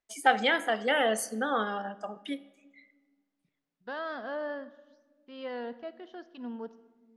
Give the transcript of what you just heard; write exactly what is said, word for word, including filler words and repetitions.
Si ça vient, ça vient, euh, sinon, euh, tant pis. Ben, euh, c'est euh, quelque chose qui nous motive